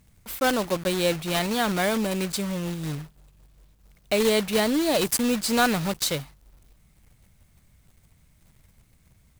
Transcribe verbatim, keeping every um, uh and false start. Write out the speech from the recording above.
Frano gobe ye aduane a marima ni gye ho yi. Eye aduane a etumi gyina ne ho kye.